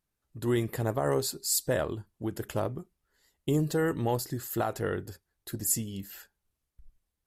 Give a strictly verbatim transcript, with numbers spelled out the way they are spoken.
During Cannavaro's spell with the club, Inter mostly flattered to deceive.